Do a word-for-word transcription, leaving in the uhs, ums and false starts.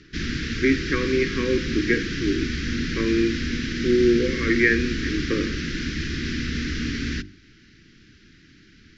Please tell me how to get to Fang Huayuan Temple.